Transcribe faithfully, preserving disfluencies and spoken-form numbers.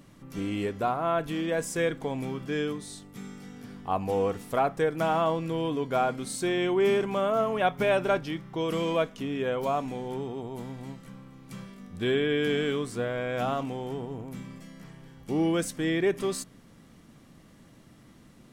Piedade é ser como Deus, amor fraternal no lugar do seu irmão, e a pedra de coroa que é o amor. Deus é amor, o Espírito Santo